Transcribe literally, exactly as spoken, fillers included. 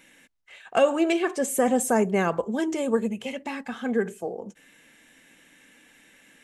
Oh, we may have to set aside now, but one day we're going to get it back a hundredfold.